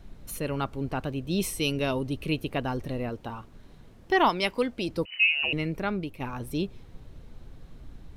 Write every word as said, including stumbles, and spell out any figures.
essere una puntata di dissing o di critica ad altre realtà, però mi ha colpito in entrambi i casi